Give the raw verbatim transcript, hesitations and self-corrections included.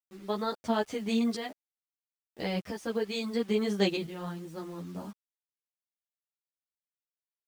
bana tatil deyince, e, kasaba deyince deniz de geliyor aynı zamanda.